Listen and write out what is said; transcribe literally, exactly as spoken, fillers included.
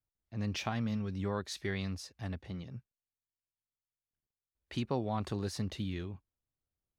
and then chime in with your experience and opinion. People want to listen to you,